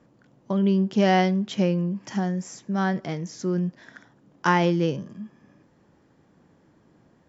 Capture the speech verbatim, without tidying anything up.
Wong Lin Ken Cheng Tsang Man and Soon Ai Ling